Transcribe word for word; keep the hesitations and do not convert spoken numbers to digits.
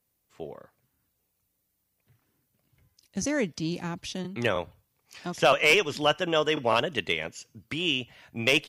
four. Is there a D option? No. Okay. So A, it was let them know they wanted to dance. B, make